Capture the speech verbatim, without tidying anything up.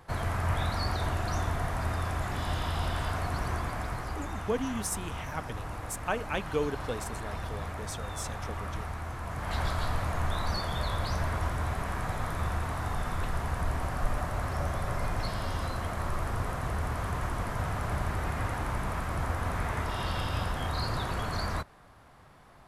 What do you see happening in this? I, I go to places like Columbus or in Central Virginia.